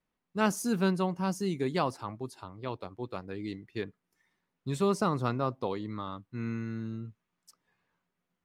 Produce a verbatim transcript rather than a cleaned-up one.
那四分钟它是一个要长不长要短不短的一个影片，你说上传到抖音吗？嗯，